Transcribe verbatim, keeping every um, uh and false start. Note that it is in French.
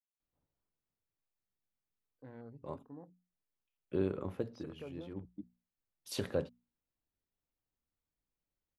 Euh, Bon, Victor, comment? euh, en fait, je- j'ai Circadien? oublié. Circadien.